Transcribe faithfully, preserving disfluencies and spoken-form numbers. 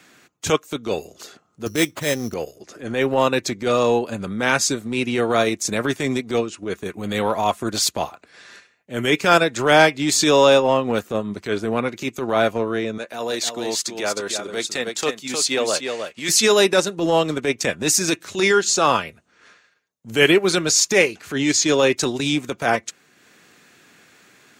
took the gold, the Big Ten gold, and they wanted to go, and the massive media rights and everything that goes with it when they were offered a spot. And they kind of dragged U C L A along with them because they wanted to keep the rivalry and the L A schools, L A schools together, together. So the Big so Ten, the Big took, Ten U C L A. took U C L A. U C L A doesn't belong in the Big Ten. This is a clear sign that it was a mistake for U C L A to leave the Pac twelve.